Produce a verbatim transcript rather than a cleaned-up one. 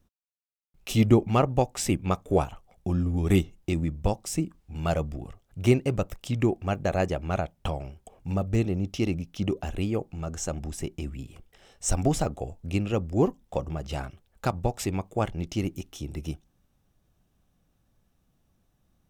Kido mar boksi makwar oluore e wi boksi marabuor. Gin e bath kido mar daraja maratong' ma bende nitiere gi kido ariyo mag sambuse e wiye. Sambusa go gin rabuor kod majan, ka boksi makwar nitiere e kindgi.